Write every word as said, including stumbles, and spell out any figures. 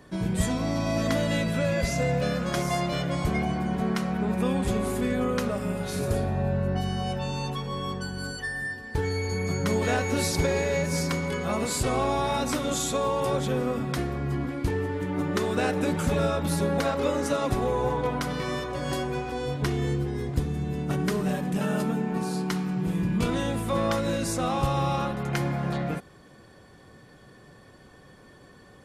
Too many places for those who fear are lost. I know that the spades are the swords of a soldier. I know that the clubs are weapons of war. I know that diamonds mean money for this art.